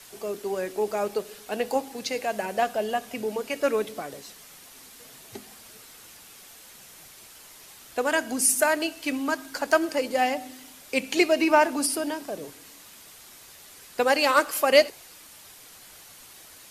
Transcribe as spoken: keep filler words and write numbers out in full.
આવતું હોય, કોક આવતો અને કોક પૂછે કે આ દાદા કલાકથી બૂમો કે તો રોજ પાડે છે. તમારા ગુસ્સાની કિંમત ખતમ થઈ જાય એટલી બધી વાર ગુસ્સો ના કરો. તમારી આંખ ફરે